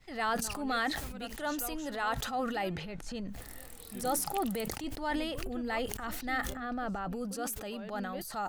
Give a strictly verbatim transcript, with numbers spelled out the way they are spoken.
राजकुमार विक्रम सिंह राठौरलाई भेट्छिन्, जसको व्यक्तित्वले उनलाई आफ्ना आमाबाबु जस्तै बनाउँछ।